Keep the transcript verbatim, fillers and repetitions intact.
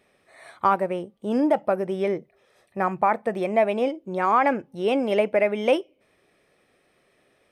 ஆகவே இந்த பகுதியில் நாம் பார்த்தது என்னவெனில், ஞானம் ஏன் நிலை பெறவில்லை?